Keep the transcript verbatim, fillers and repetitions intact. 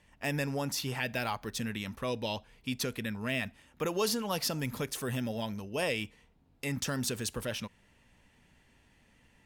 And then once he had that opportunity in pro ball, he took it and ran. But it wasn't like something clicked for him along the way in terms of his professional.